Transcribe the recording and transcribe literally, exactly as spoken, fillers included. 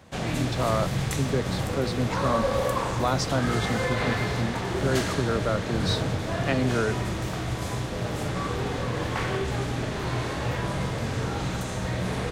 Utah convicts President Trump. Last time there was an impeachment, he's been very clear about his anger.